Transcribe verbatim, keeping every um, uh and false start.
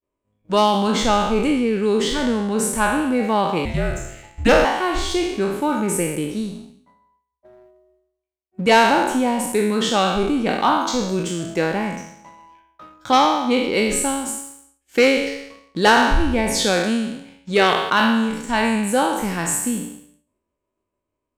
با مشاهده روشن و مستقیم واقعیت در هر شکل و فرم زندگی، دعوتی است به مشاهده آنچه وجود دارد، خواه یک احساس، فکر، لمحه‌ای از شادی یا عمیق‌ترین ذات هستی.